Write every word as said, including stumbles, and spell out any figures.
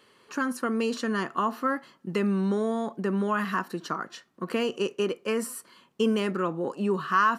transformation I offer, the more the more I have to charge. Okay, it, it is inevitable. You have